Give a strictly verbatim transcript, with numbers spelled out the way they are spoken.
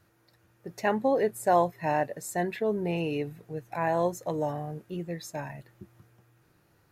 The temple itself had a central nave with aisles along either side.